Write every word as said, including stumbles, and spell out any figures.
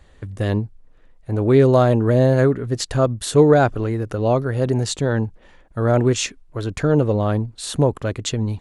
then, and the whale line ran out of its tub so rapidly that the loggerhead in the stern, around which was a turn of the line, smoked like a chimney.